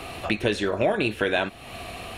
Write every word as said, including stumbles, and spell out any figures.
because you're horny for them.